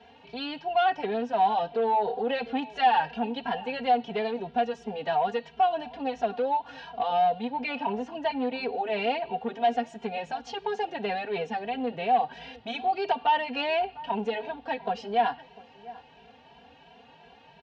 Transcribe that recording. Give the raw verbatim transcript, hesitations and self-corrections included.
이 통과가 되면서 또 올해 V자 경기 반등에 대한 기대감이 높아졌습니다. 어제 특파원을 통해서도 어, 미국의 경제 성장률이 올해 뭐 골드만삭스 등에서 칠 퍼센트 내외로 예상을 했는데요. 미국이 더 빠르게 경제를 회복할 것이냐,